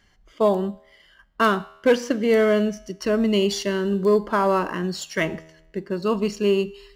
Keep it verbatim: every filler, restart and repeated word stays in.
phone are perseverance, determination, willpower and strength, because obviously